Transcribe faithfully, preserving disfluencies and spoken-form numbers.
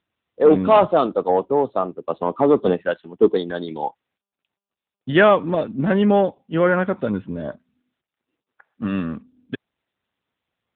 え、お母さんとかお父さんとか、その家族の人たちも特に何も。いや、まあ、何も言われなかったんですね。うん。